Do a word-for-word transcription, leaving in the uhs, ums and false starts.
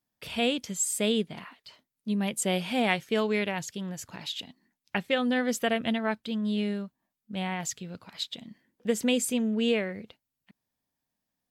okay to say that. You might say, hey, I feel weird asking this question. I feel nervous that I'm interrupting you. May I ask you a question? This may seem weird.